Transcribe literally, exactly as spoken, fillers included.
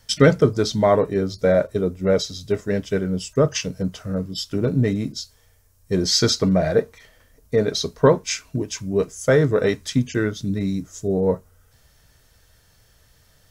Strength of this model is that it addresses differentiated instruction in terms of student needs. It is systematic in its approach, which would favor a teacher's need for